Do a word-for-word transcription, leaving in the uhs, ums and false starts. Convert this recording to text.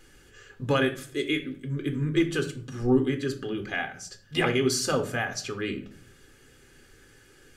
But it it it, it just blew, it just blew past. Yeah. Like, it was so fast to read.